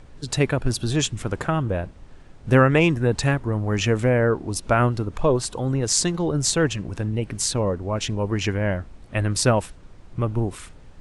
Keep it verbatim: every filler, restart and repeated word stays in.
to take up his position for the combat. There remained in the taproom where Javert was bound to the post only a single insurgent with a naked sword watching over Javert and himself, Mabeuf.